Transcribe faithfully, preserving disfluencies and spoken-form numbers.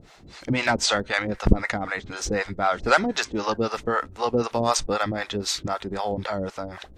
I mean, not start cam. You have to find the combination of the save and powers. Because I might just do a little bit of the fir- a little bit of the boss, but I might just not do the whole entire thing.